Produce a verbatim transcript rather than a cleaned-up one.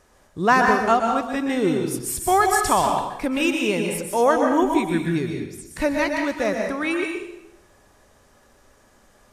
Lather up with the news, sports talk, comedians, or movie reviews. Connect with at three